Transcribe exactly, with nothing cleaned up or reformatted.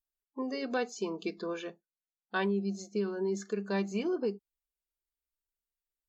Да и ботинки тоже. Они ведь сделаны из крокодиловой